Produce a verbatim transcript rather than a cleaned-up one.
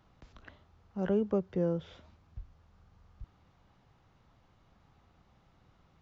рыба пес